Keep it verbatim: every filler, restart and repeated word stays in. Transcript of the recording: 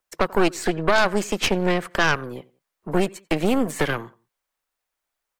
Спокоить судьба, высеченная в камне. Быть Виндзором.